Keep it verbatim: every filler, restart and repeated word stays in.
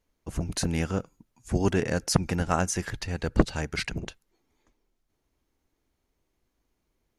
Funktionäre wurde er zum Generalsekretär der Partei bestimmt.